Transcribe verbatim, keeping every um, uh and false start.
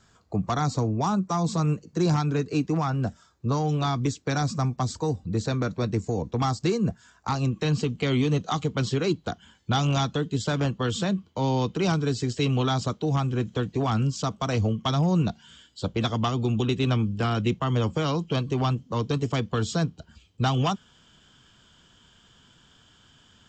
kumpara sa one thousand three hundred eighty-one noong uh, bisperas ng Pasko, December twenty-fourth. Tumaas din ang intensive care unit occupancy rate ng uh, thirty-seven percent o three hundred sixteen mula sa two hundred thirty-one sa parehong panahon. Sa pinakabagong buletin ng uh, Department of Health, twenty-one o twenty-five percent ng one